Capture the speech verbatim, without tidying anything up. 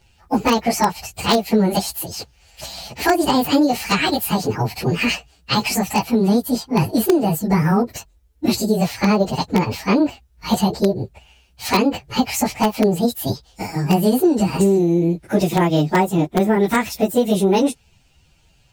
und Microsoft dreihundertfünfundsechzig. Bevor sich da jetzt einige Fragezeichen auftun, ha, Microsoft dreihundertfünfundsechzig, was ist denn das überhaupt? Möchte diese Frage direkt mal an Frank weitergeben. Frank, Microsoft dreihundertfünfundsechzig, was ist denn das? Hm, gute Frage, weiß ich nicht. Müssen wir einen fachspezifischen Mensch